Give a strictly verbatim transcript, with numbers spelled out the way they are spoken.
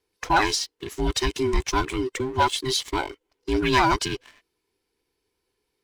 twice before taking their children to watch this film. In reality,